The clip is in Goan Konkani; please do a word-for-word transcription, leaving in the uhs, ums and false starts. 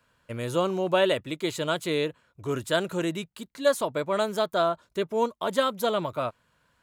अमॅझॉन मोबायल ऍप्लिकेशनाचेर घरच्यान खरेदी कितल्या सोंपेपणान जाता तें पळोवन अजाप जालां म्हाका.